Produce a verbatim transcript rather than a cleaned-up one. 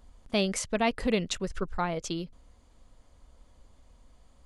Thanks, but I couldn't with propriety.